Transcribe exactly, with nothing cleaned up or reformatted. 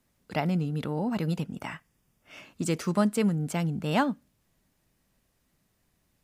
라는 의미로 활용이 됩니다. 이제 두 번째 문장인데요.